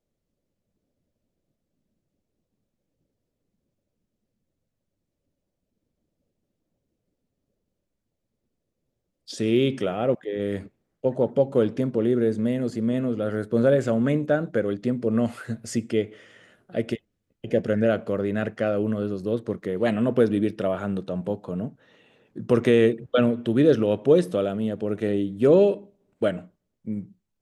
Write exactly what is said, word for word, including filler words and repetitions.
Sí, claro que poco a poco el tiempo libre es menos y menos, las responsabilidades aumentan, pero el tiempo no. Así que hay que, hay que aprender a coordinar cada uno de esos dos porque, bueno, no puedes vivir trabajando tampoco, ¿no? Porque, bueno, tu vida es lo opuesto a la mía, porque yo, bueno, mm,